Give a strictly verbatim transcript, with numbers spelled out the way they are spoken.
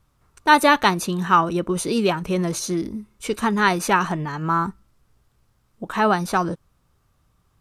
大家感情好也不是一两天的事，去看他一下很难吗？我开玩笑的。